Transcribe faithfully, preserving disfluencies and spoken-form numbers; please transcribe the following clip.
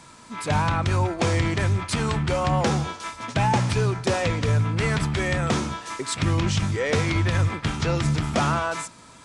Time you're waiting to go back to dating. It's been excruciating just to find